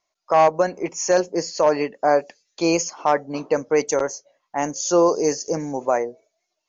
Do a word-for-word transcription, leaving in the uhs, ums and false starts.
Carbon itself is solid at case-hardening temperatures, and so is immobile.